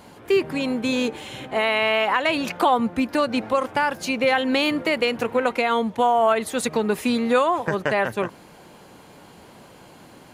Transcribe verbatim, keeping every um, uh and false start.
Quindi eh, a lei il compito di portarci idealmente dentro quello che è un po' il suo secondo figlio o il terzo.